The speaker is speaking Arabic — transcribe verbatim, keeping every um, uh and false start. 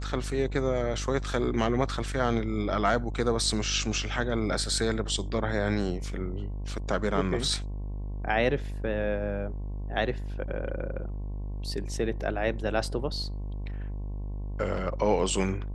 خلفية كده شوية خل... معلومات خلفية عن الألعاب وكده، بس مش مش الحاجة الأساسية اللي بصدرها يعني في ال... في التعبير عن اوكي. نفسي. عارف آه، عارف آه، سلسلة ألعاب ذا لاست اوف اس؟ اه، آه، أظن.